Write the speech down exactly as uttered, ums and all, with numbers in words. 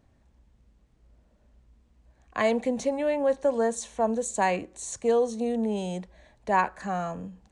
I am continuing with the list from the site skills you need dot com.